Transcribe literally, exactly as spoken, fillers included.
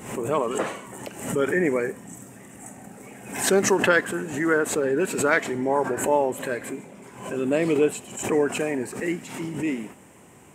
for the hell of it. But anyway, Central Texas, U S A. This is actually Marble Falls, Texas. And the name of this store chain is H E B.